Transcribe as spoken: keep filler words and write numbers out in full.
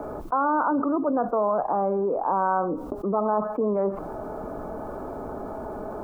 Uh, ang grupo na to ay uh, mga seniors